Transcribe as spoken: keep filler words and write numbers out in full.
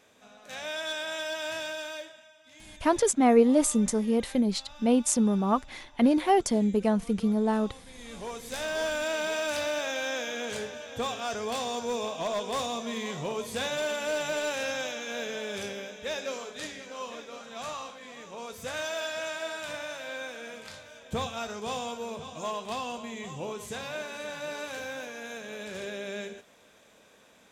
Countess Mary listened till he had finished, made some remark, and in her turn began thinking aloud.